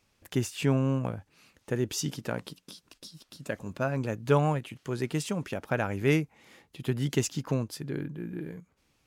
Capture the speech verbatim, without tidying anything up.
questions, euh, tu as des psys qui, t'a- qui, qui- qui- qui t'accompagnent là-dedans et tu te poses des questions. Puis après, à l'arrivée, tu te dis qu'est-ce qui compte? C'est de, de- de-